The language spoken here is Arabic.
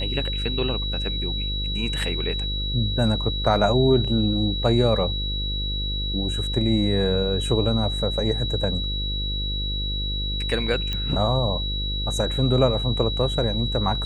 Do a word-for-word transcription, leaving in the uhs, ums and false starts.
هيجي لك ألفين دولار كنت هتعمل بيهم ايه؟ اديني تخيلاتك. ده انا كنت على اول طيارة وشفت لي آه، شغلانة في, في اي حتة تانية. بتتكلم جد؟ اه اصل ألفين دولار ألفين وتلتاشر يعني انت معاك